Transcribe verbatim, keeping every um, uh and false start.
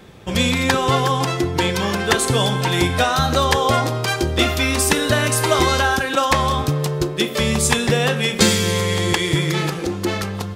Mío, mi mundo es complicado, difícil de explorarlo, difícil de vivir.